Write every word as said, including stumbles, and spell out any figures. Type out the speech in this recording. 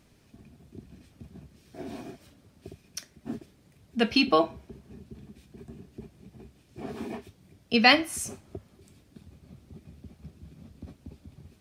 The people, events,